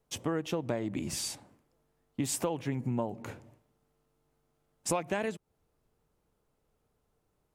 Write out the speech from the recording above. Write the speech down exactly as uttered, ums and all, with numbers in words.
spiritual babies. You still drink milk. It's like that is